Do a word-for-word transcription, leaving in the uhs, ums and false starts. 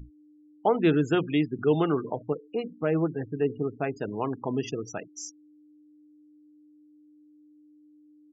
On the reserve list, the government will offer eight private residential sites and one commercial sites.